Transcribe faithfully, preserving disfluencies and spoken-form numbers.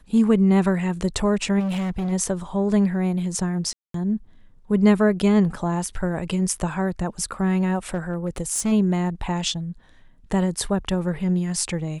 He would never have the torturing happiness of holding her in his arms again, would never again clasp her against the heart that was crying out for her with the same mad passion that had swept over him yesterday.